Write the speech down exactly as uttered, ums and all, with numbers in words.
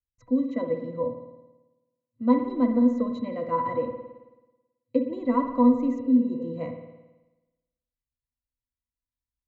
School चल रही हो। मन ही मन वह सोचने लगा, अरे इतनी रात कौन सी स्कूल होती है।